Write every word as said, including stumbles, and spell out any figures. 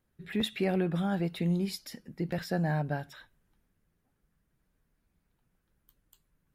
De plus, Pierre Lebrun avait une liste des personnes à abattre.